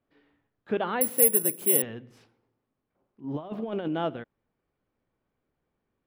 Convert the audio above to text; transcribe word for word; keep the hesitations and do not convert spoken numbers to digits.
Could I say to the kids, love one another